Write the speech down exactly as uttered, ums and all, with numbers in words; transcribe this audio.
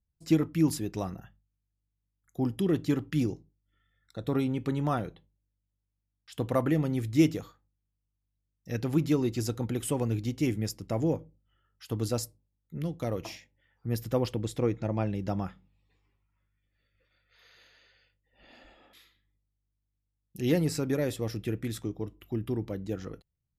терпил, Светлана. Культура терпил, которые не понимают, что проблема не в детях. Это вы делаете закомплексованных детей вместо того, чтобы... За... Ну, короче, вместо того, чтобы строить нормальные дома. И я не собираюсь вашу терпильскую культуру поддерживать.